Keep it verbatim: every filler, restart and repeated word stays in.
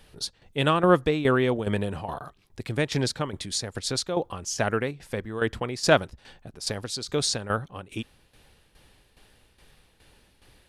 in honor of Bay Area women in horror. The convention is coming to San Francisco on Saturday, February twenty-seventh at the San Francisco Center on eight